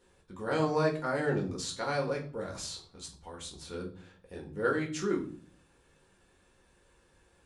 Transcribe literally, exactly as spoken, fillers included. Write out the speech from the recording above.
The ground like iron and the sky like brass, as the parson said, and very true.